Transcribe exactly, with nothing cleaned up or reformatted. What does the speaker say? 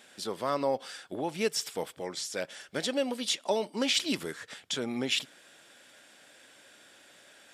Łowiectwo w Polsce. Będziemy mówić o myśliwych. Czy myśl